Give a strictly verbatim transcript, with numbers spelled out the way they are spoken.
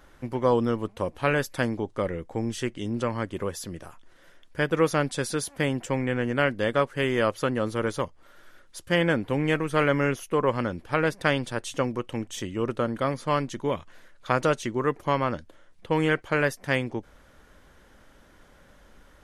정부가 오늘부터 팔레스타인 국가를 공식 인정하기로 했습니다. 페드로 산체스 스페인 총리는 이날 내각회의에 앞선 연설에서 스페인은 동예루살렘을 수도로 하는 팔레스타인 자치정부 통치 요르단강 서안지구와 가자 지구를 포함하는 통일 팔레스타인 국